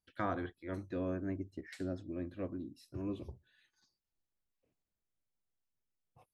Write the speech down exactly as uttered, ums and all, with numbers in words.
cercare perché Canto non è che ti esce da solo dentro la playlist, non lo so.